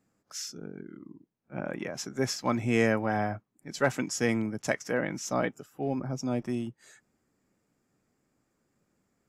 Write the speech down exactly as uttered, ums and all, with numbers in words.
So uh, yeah, so this one here where it's referencing the text area inside the form that has an I D.